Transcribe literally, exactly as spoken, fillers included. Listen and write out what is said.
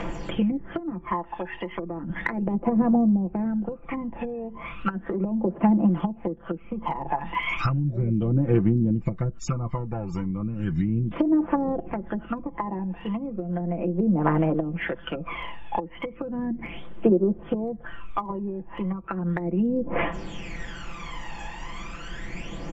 کلیس رو نپرد کشته شدن. البته همون موقع هم گفتن که مسئولان گفتن اینها خودکشی کردن. همون زندان اوین، یعنی فقط سه نفر در زندان اوین، سه نفر از قسمت قرنطینه زندان اوین من اعلام شد که کشته شدن. دیروز صبح آقای سینا قنبری